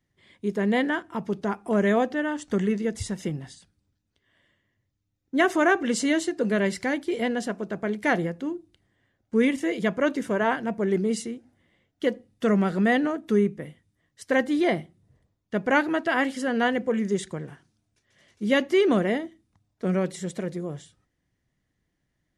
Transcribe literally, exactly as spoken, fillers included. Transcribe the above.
Ήταν ένα από τα ωραιότερα στολίδια της Αθήνας. Μια φορά πλησίασε τον Καραϊσκάκη ένας από τα παλικάρια του που ήρθε για πρώτη φορά να πολεμήσει και τρομαγμένο του είπε «Στρατηγέ, τα πράγματα άρχισαν να είναι πολύ δύσκολα». «Γιατί μωρέ?» τον ρώτησε ο στρατηγός.